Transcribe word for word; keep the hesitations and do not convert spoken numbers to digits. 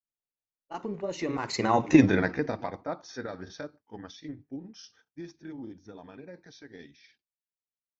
La puntuació màxima a obtindre en aquest apartat serà de set coma cinc punts distribuïts de la manera que segueix.